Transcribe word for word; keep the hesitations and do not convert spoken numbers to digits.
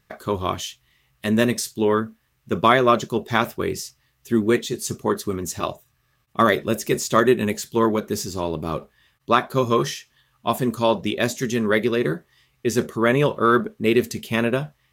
Cohosh, and then explore the biological pathways through which it supports women's health. All right, let's get started and explore what this is all about. Black cohosh, often called the estrogen regulator, is a perennial herb native to Canada